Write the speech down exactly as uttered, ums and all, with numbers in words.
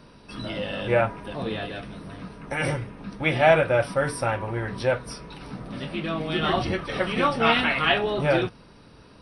Yeah. Yeah. Oh yeah, definitely. We had it that first time, but we were gypped. And if you don't win, I'll. If you don't win, I will yeah. do.